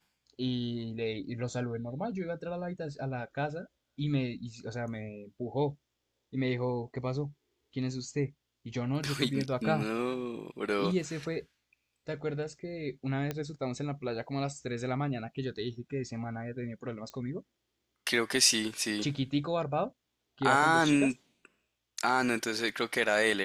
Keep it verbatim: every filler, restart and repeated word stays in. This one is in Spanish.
y, le, y lo saludé normal. Yo iba a entrar a la, habitac- a la casa y me, y, o sea, me empujó y me dijo, ¿qué pasó? ¿Quién es usted? Y yo no, yo estoy Uy, viviendo acá. no, bro. Y ese fue, ¿te acuerdas que una vez resultamos en la playa como a las tres de la mañana que yo te dije que ese man había tenido problemas conmigo? Creo que sí, sí. Chiquitico, barbado, que iba con dos Ah, n- chicas. ah, no, entonces creo que era él,